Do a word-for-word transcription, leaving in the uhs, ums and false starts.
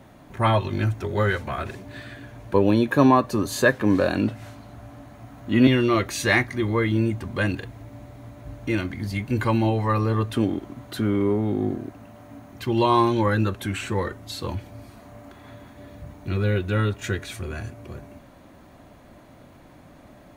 problem. You have to worry about it. But when you come out to the second bend, you need to know exactly where you need to bend it. You know, because you can come over a little too too too long or end up too short. So, you know, there there are tricks for that, but